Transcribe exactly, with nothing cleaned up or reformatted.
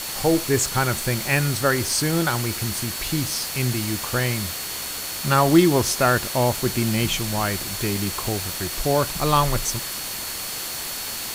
hope this kind of thing ends very soon and we can see peace in the Ukraine. Now we will start off with the nationwide daily COVID report along with some